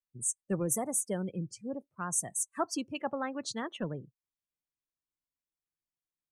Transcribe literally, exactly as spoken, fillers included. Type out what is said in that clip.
The Rosetta Stone intuitive process helps you pick up a language naturally.